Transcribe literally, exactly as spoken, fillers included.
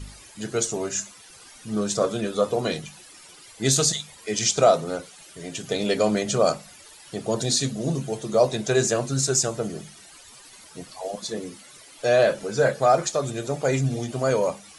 de pessoas nos Estados Unidos atualmente. Isso assim, registrado, né? A gente tem legalmente lá. Enquanto em segundo, Portugal tem trezentos e sessenta mil. Então, assim... É, pois é. Claro que os Estados Unidos é um país muito maior.